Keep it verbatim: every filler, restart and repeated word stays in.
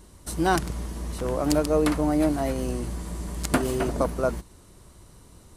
na. So ang gagawin ko ngayon ay ipa-plug